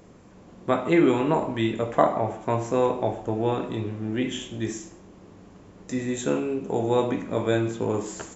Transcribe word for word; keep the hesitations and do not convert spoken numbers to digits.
but it will not be a part of Council of the World in which this decision over big events was